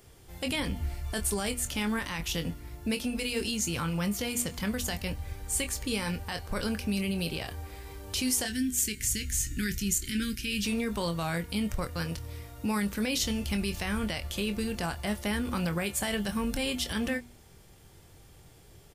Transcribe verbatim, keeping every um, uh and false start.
Again, that's Lights, Camera, Action, Making Video Easy on Wednesday, September second, six p m at Portland Community Media, two seven six six Northeast M L K Junior Boulevard in Portland. More information can be found at k b o o dot f m on the right side of the homepage under